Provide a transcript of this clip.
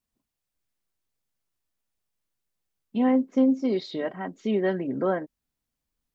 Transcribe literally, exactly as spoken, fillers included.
因为经济学它基于的理论